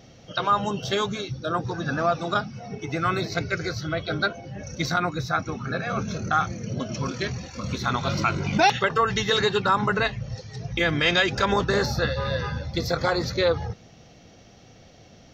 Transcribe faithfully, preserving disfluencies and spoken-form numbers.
तमाम उन सहयोगी दलों को भी धन्यवाद दूंगा कि जिन्होंने संकट के समय के अंदर किसानों के साथ वो खड़े रहे और सत्ता को छोड़ के किसानों का साथ दिया। पेट्रोल डीजल के जो दाम बढ़ रहे हैं, ये महंगाई कम हो देश की सरकार इसके